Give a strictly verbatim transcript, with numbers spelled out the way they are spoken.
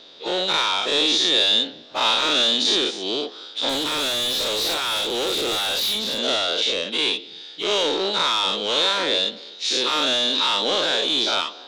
攻打非士人，把他们制服，从他们手下夺取了新城的权柄，又攻打摩押人，使他们躺卧在地上。